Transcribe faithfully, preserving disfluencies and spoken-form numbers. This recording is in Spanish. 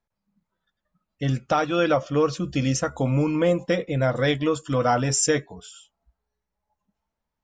El tallo de la flor se utiliza comúnmente en arreglos florales secos.